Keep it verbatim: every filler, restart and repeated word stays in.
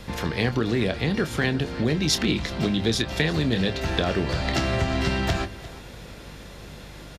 from Amber Leah and her friend Wendy Speak when you visit family minute dot org.